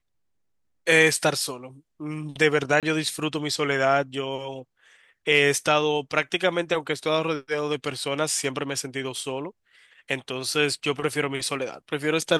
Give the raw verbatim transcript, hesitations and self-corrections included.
Eh, estar solo. Mm, De verdad yo disfruto mi soledad. Yo he estado prácticamente, aunque he estado rodeado de personas, siempre me he sentido solo. Entonces yo prefiero mi soledad. Prefiero estar